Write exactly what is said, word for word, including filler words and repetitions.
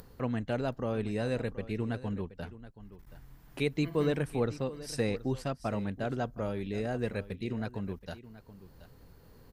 Aumentar la probabilidad de repetir una conducta. ¿Qué tipo de refuerzo se usa para aumentar la probabilidad de repetir una conducta?